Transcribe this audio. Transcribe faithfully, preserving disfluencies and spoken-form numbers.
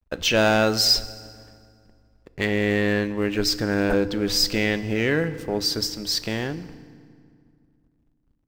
jazz. And we're just gonna do a scan here, full system scan.